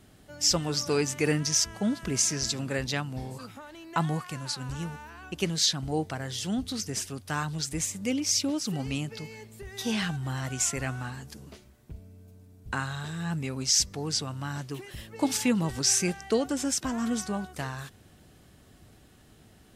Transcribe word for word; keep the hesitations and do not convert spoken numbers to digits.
Somos dois grandes cúmplices de um grande amor. Amor que nos uniu e que nos chamou para juntos desfrutarmos desse delicioso momento que é amar e ser amado. Ah, meu esposo amado, confirmo a você todas as palavras do altar.